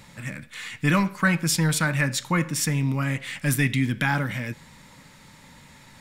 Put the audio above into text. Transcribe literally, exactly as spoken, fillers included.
head. They don't crank the snare side heads quite the same way as they do the batter head.